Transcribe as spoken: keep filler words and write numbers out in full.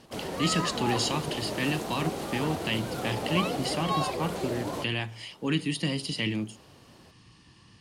Lisaks tuli sahtlist välja paar peotäit pähkleid, mis sarnast kartulitele olid üsna hästi säilinud.